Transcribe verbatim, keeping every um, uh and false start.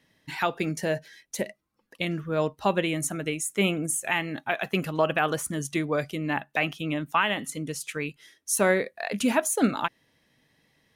helping to to end world poverty and some of these things. And I, I think a lot of our listeners do work in that banking and finance industry. So uh, do you have some